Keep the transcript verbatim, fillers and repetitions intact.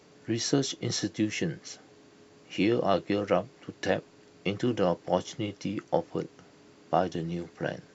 research institutions here are geared up to tap into the opportunity offered by the new plan